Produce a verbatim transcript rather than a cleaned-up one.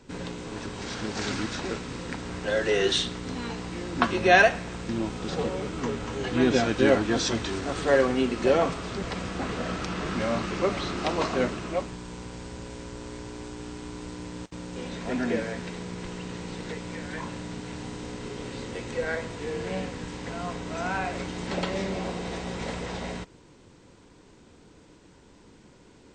There it is. You got it? No, just keep it. Yes, I do. Yes, I do. How far do we need to go? No. Whoops. Almost there. Nope. Underneath. Big guy. All right.